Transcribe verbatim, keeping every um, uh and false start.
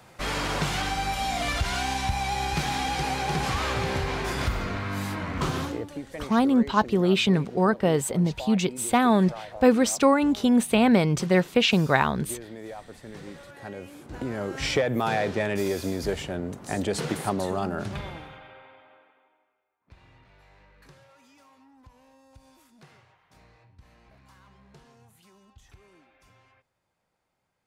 Declining population of orcas in the Puget Sound by restoring king salmon to their fishing grounds. It gives me the opportunity to kind of, you know, shed my identity as a musician and just become a runner.